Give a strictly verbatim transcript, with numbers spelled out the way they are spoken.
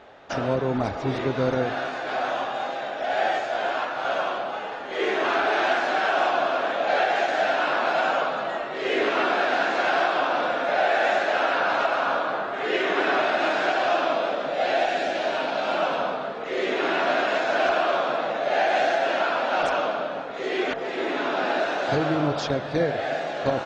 شما رو محفوظ بداره. خیلی متشکرم.